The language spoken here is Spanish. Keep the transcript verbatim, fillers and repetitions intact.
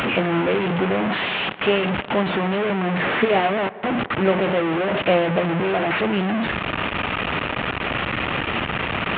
en un vehículo que consume demasiado, lo que te digo, eh, por ejemplo, la gasolina,